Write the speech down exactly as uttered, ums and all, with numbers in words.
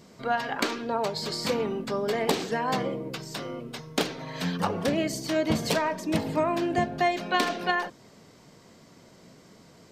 But I'm not so simple as I say. I wish to distract me from the paper, but